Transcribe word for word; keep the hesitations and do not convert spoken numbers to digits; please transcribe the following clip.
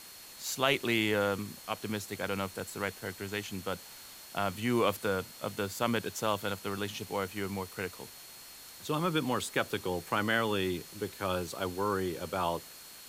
slightly um, optimistic, I don't know if that's the right characterization, but uh, view of the of the summit itself and of the relationship, or if you're more critical? So I'm a bit more skeptical, primarily because I worry about